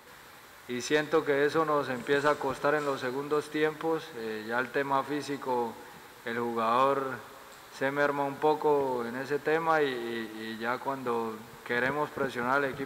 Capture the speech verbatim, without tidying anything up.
y siento que eso nos empieza a costar en los segundos tiempos. Eh, ya el tema físico, el jugador se merma un poco en ese tema y, y, y ya cuando queremos presionar al equipo